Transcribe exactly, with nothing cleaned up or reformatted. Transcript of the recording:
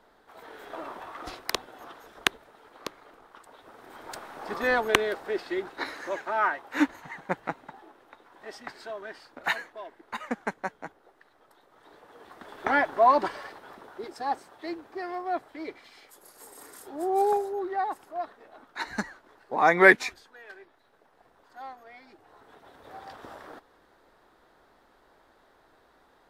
Today I'm going to go fishing for pike. This is Thomas and Bob. Right, Bob, it's a stinker of a fish. Ooh, yeah, fuck it. Language. Sorry.